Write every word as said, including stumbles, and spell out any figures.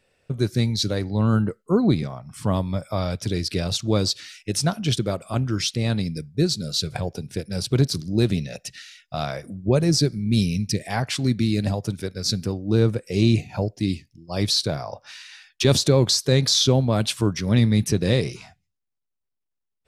of the things that I learned early on from uh, today's guest was it's not just about understanding the business of health and fitness, but it's living it. Uh, what does it mean to actually be in health and fitness and to live a healthy lifestyle? Jeff Stokes, thanks so much for joining me today.